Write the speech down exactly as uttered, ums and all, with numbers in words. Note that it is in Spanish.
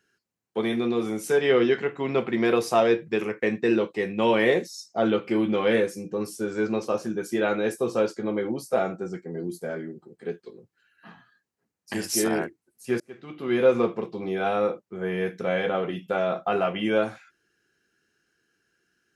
poniéndonos en serio, yo creo que uno primero sabe de repente lo que no es a lo que uno es. Entonces es más fácil decir, ah, esto sabes que no me gusta antes de que me guste algo en concreto, ¿no? Si es que, si es que tú tuvieras la oportunidad de traer ahorita a la vida